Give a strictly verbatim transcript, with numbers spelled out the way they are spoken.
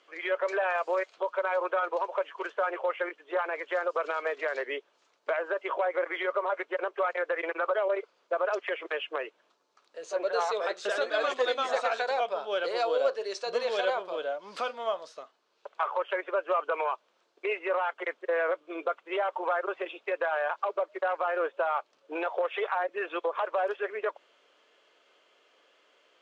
ڤیدیۆکەم لایە بۆ بۆ کەنای ڕوودان بۆ هەموو خەڵکی کوردستانی خۆشەویست جیهانێک جیهان و بەرنامەیە جیهانەبی بە عزەتی خوای گەر ڤیدیۆکەم هەبێت یان نەمتوانێت دەرینم لەبەرەوەی لەبەر ئەو چێشمێشمەی سەبەدەستی و فەرموو مامۆستا خۆشەویستی بە جواب دەمەوە میزی ڕاکرد بەکتریاک و ڤایرۆسێکی تێدایە ئەو بەکتریا ڤایرۆستا نەخۆشی ئایدز و هەر ڤایرۆسێک